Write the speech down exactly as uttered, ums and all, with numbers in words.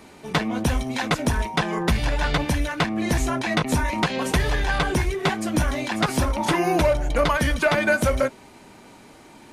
Them a champion tonight. More people are coming and the place a get tight. But still we not leave here tonight. So do what? Them a enjoy themselves.